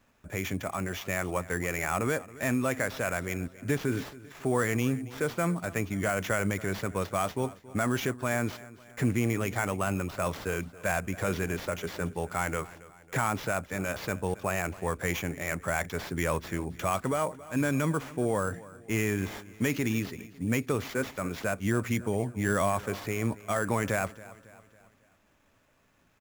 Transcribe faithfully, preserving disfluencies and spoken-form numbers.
patient to understand what they're getting out of it. And like I said, I mean, this is for any system. I think you've got to try to make it as simple as possible. Membership plans conveniently kind of lend themselves to that because it is such a simple kind of concept and a simple plan for patient and practice to be able to talk about. And then number four is make it easy. Make those systems that your people, your office team, are going to have